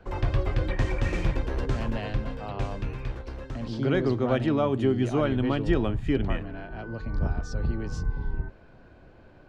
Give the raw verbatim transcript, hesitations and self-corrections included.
Грег руководил аудиовизуальным отделом в фирме.